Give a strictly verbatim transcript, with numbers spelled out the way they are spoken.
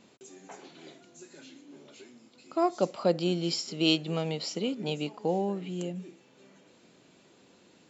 как обходились с ведьмами в средневековье